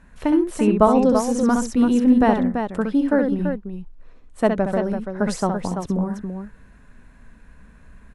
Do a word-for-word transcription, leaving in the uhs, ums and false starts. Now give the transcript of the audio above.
Fancy Baldos's must be even better, for he heard me, said Beverly, herself once more.